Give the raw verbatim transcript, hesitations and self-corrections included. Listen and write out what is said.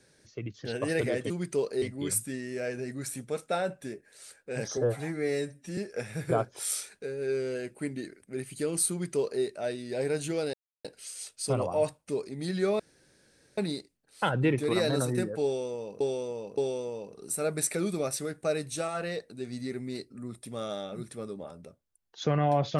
sedici Bisogna dire che hai scorte subito e i di film. gusti, hai dei gusti importanti, eh, Sì, complimenti. grazie. Eh, quindi verifichiamo subito e hai, hai ragione, Meno sono male. otto i milioni. Ah, In addirittura teoria il meno nostro di tempo dieci. o- o sarebbe scaduto, ma se vuoi pareggiare devi dirmi l'ultima l'ultima domanda. Sono, sono